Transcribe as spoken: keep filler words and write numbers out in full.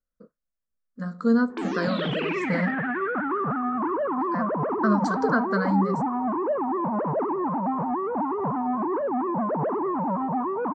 なくなってたような気がして。あの、ちょっとだったらいいんです。